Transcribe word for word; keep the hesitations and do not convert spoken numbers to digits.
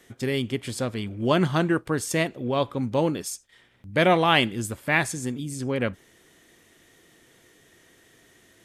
today and get yourself a one hundred percent welcome bonus. BetOnline is the fastest and easiest way to